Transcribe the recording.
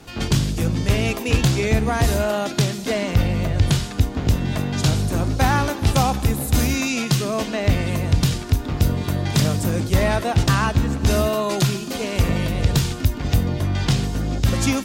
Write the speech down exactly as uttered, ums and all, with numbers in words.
You make me get right up and dance, just to balance off this sweet romance. Well, together I just know we can. But you